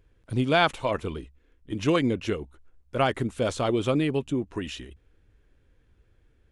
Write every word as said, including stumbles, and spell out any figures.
And he laughed heartily, enjoying a joke that I confess I was unable to appreciate.